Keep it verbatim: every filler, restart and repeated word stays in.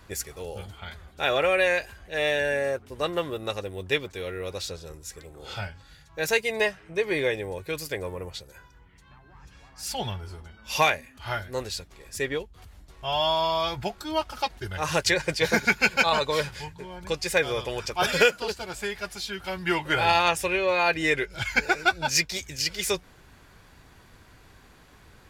ですけど、うんはいはい、我々、えー、っとダンラン部の中でもデブと言われる私たちなんですけども、はい、最近ねデブ以外にも共通点が生まれましたね。そうなんですよね。はい、はい、何でしたっけ？性病？あー僕はかかってない。あ違う違うあごめん僕は、ね、こっちサイドだと思っちゃった。ありえるとしたら生活習慣病ぐらい。ああそれはありえる時期時期そ